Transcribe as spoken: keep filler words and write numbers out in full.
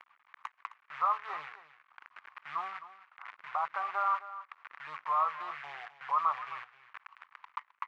Janvier nu bakanga de tualde bo bonambe.